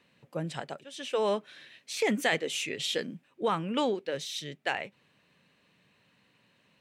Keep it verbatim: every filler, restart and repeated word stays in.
观察到，就是说现在的学生，网络的时代，